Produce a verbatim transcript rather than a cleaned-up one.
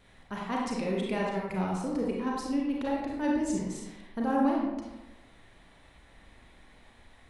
I had to go to Gatherum Castle to the absolute neglect of my business, and I went.